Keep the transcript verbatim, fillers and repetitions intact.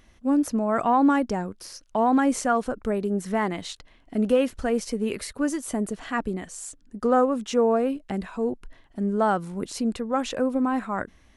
Once more all my doubts, all my self-upbraidings vanished, and gave place to the exquisite sense of happiness, the glow of joy and hope and love which seemed to rush over my heart.